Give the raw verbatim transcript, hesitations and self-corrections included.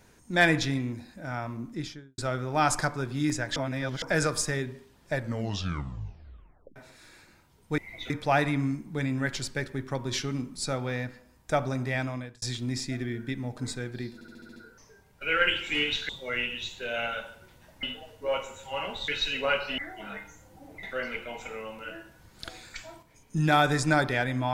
managing um, issues over the last couple of years, actually, as I've said ad nauseum. We, we played him when in retrospect we probably shouldn't, so we're doubling down on our decision this year to be a bit more conservative. Are there any fears or you just uh, ride for finals? Chris, you won't be you know, extremely confident on that? No, there's no doubt in my